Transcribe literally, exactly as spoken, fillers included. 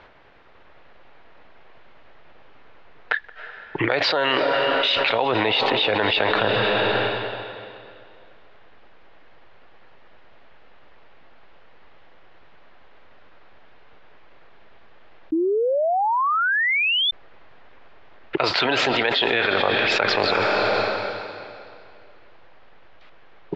Um ehrlich zu sein, ich glaube nicht, ich erinnere mich an keinen. Also zumindest sind die Menschen irrelevant, ich sag's mal so.